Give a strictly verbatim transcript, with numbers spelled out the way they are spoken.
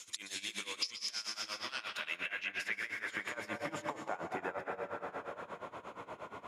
Tutti nel libro ci chiamano le indagini segrete sui casi più scottanti della